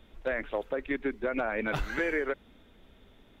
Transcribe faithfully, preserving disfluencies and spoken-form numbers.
Thanks. I'll take you to dinner in a very